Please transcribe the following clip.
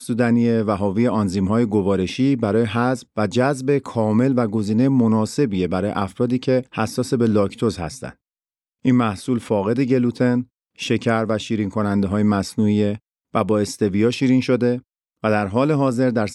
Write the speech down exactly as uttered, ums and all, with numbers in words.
سودنیه و حاوی آنزیم‌های گوارشی برای هضم و جذب کامل و گزینه مناسبیه برای افرادی که حساس به لاکتوز هستند. این محصول فاقد گلوتن، شکر و شیرین کننده های مصنوعی و با استویا شیرین شده و در حال حاضر در